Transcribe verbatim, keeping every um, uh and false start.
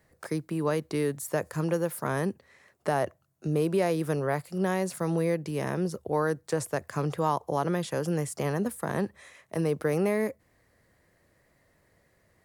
creepy white dudes that come to the front that maybe I even recognize from weird D Ms, or just that come to a lot of my shows, and they stand in the front and they bring their